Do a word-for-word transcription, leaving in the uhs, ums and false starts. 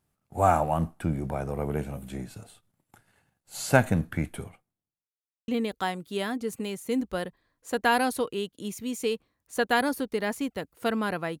Wow, unto you by the revelation of Jesus. Second Peter. ने कायम किया जिसने सिंध पर सतारह सौ एक ईस्वी से सतारह सौ तिरासी तक फरमा रवाई